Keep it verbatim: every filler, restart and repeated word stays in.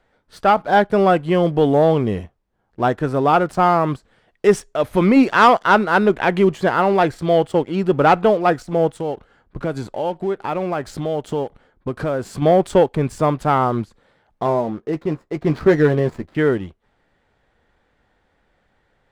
Stop acting like you don't belong there. Like, because a lot of times, it's uh, for me, I, I, I, I get what you're saying. I don't like small talk either, but I don't like small talk because it's awkward. I don't like small talk because small talk can sometimes, um, it can, it can trigger an insecurity.